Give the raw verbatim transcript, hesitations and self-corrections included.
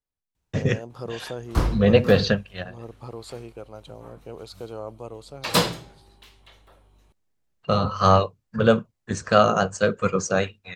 मैं भरोसा ही मैंने क्वेश्चन किया है। भर, भरोसा ही करना चाहूंगा कि इसका जवाब भरोसा है। अ, हाँ, मतलब इसका आंसर भरोसा ही है।